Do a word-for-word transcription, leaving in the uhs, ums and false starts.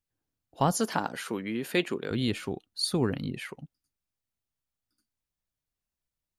华兹塔属于非主流艺术、素人艺术。